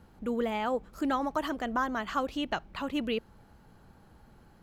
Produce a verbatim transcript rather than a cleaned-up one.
ดูแล้วคือน้องมันก็ทำกันบ้านมาเท่าที่แบบเท่าที่บรีฟ